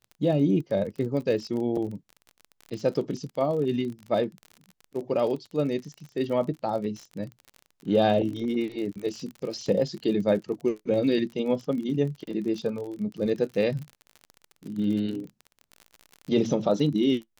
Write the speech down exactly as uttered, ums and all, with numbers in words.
E aí, cara, o que que acontece? O, esse ator principal, ele vai procurar outros planetas que sejam habitáveis, né? E aí, nesse processo que ele vai procurando, ele tem uma família que ele deixa no, no planeta Terra. E, e eles são fazendeiros,